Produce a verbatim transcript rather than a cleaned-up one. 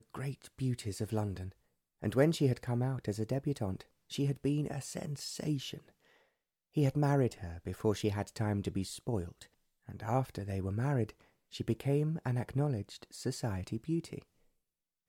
great beauties of London, and when she had come out as a debutante, she had been a sensation. He had married her before she had time to be spoilt, and after they were married, she became an acknowledged society beauty.